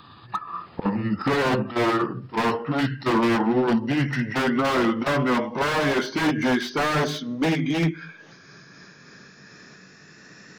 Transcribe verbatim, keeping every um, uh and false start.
Kad transmitterul Nici Gennaio Damian Praia stage stars Biggie